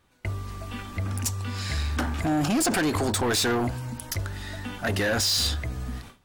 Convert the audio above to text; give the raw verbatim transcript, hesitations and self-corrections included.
Uh, he has a pretty cool torso, I guess.